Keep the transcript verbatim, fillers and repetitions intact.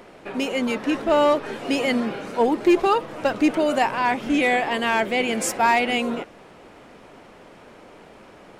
Meeting new people, meeting old people, but people that are here and are very inspiring.